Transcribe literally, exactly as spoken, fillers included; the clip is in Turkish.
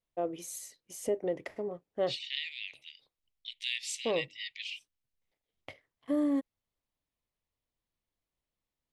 Ya his, hissetmedik ama. Heh. Şey vardı. Adı Efsane Hı. diye bir. Ha,